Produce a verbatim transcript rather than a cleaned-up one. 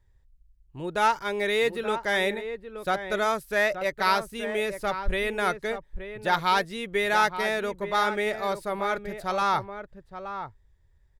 मुदा अङ्ग्रेजलोकनि सत्रह सय एकासीमे सफ्रेनक जहाजी बेड़ाकेँ रोकबामे असमर्थ छलाह।